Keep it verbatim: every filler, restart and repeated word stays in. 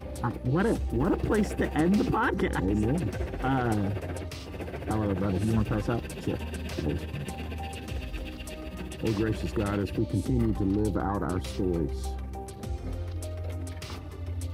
Uh, what a what a place to end the podcast. Amen. Uh, hello, brother. You want to press up? Sure. Oh, gracious God, as we continue to live out our stories,